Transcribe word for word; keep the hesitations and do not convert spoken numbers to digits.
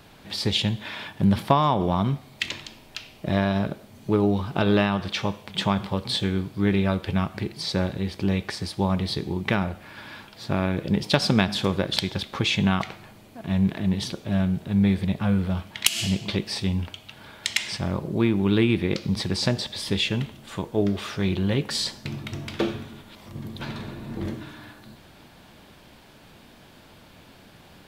position, and the far one uh, will allow the tri tripod to really open up its, uh, its legs as wide as it will go. So, and it's just a matter of actually just pushing up and, and, it's, um, and moving it over, and it clicks in. So we will leave it into the center position for all three legs.